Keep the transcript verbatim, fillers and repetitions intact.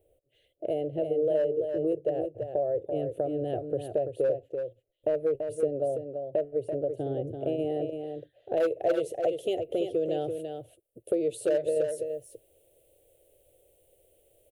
and have and led, led with that, with that heart and from and that from perspective, perspective every, every single, single every single every time. time. And, and I, I just I, I can't I thank can't you enough, enough for your service. For your service.